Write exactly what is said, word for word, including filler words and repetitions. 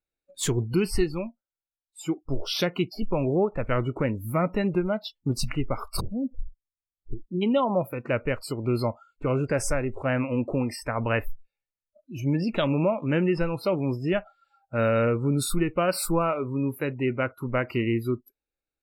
sur deux saisons, sur, pour chaque équipe, en gros, t'as perdu quoi, une vingtaine de matchs, multiplié par trente? C'est énorme, en fait, la perte sur deux ans. Tu rajoutes à ça les problèmes Hong Kong, et cetera. Bref. Je me dis qu'à un moment, même les annonceurs vont se dire, euh, vous nous saoulez pas, soit vous nous faites des back-to-back et les autres,